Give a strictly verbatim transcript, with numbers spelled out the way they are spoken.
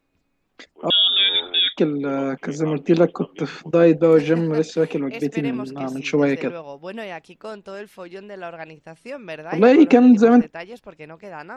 que, que زي ما قلت لك كنت في دايت بقى والجيم لسه واكل وجبتي من Esperemos que من sí, شويه desde كده. luego. Bueno, y aquí con todo el follón de la organización, ¿verdad? Y والله con los كان últimos زمان detalles, porque no queda nada.